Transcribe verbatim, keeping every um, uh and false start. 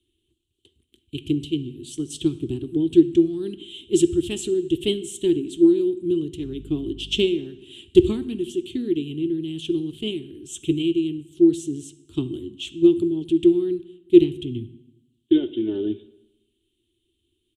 It continues. Let's talk about it. Walter Dorn is a professor of defense studies, Royal Military College Chair, Department of Security and International Affairs, Canadian Forces College. Welcome, Walter Dorn. Good afternoon. Good afternoon, Arlene.